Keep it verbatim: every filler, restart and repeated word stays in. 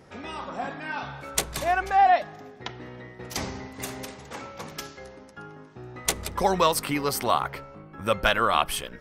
Come on, we're heading out. In a minute. Cornwell's Keyless Lock, the better option.